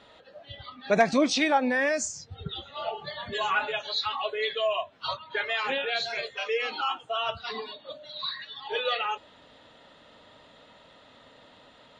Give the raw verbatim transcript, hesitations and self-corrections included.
بدك تقول شيء للناس؟ واحد ياخذ حقه بايده، جميع الناس مهتمين عصاد كلهم.